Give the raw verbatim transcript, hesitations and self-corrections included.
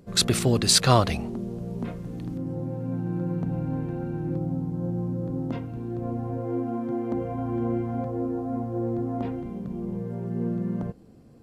before discarding.